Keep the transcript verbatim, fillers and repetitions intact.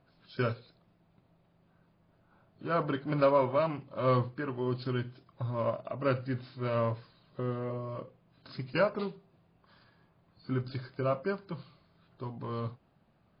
счастья. Я бы рекомендовал вам э, в первую очередь э, обратиться в э, психиатров или психотерапевтов, чтобы